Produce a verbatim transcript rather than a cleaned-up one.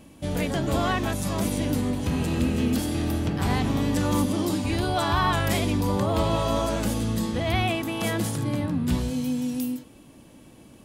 Praise the Lord, my soul to peace. I don't know who you are anymore.